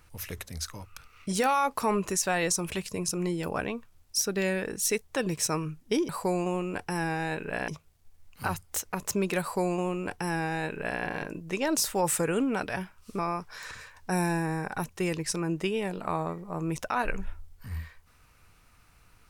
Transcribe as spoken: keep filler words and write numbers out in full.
och flyktingskap? Jag kom till Sverige som flykting som nioåring. Så det sitter liksom i. Migration är att, att migration är dels få förunnade. Och, att det är liksom en del av, av mitt arv. Mm.